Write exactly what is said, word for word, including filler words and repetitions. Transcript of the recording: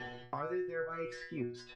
Are they thereby excused?